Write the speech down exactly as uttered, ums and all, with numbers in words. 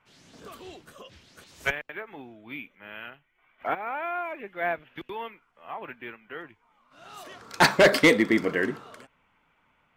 Man, that move weak, man. Ah, you grab him, do him. I would have did him dirty. I can't do people dirty.